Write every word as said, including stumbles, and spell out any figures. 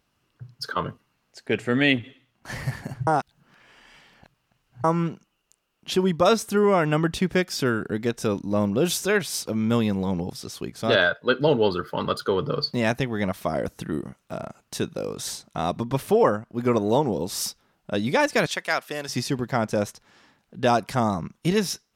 It's coming. It's good for me. uh, um, should we buzz through our number two picks or, or get to Lone Wolves? There's a million Lone Wolves this week. So yeah, I, Lone Wolves are fun. Let's go with those. Yeah, I think we're going to fire through uh, to those. Uh, but before we go to the Lone Wolves, uh, you guys got to check out fantasy super contest dot com. It is